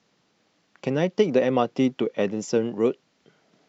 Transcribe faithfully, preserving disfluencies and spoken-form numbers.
can I take the M R T to Anderson Road